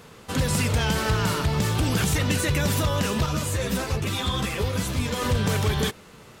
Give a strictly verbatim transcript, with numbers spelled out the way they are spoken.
Una semplice canzone, un ballo senza l'opinione, un respiro lungo e poi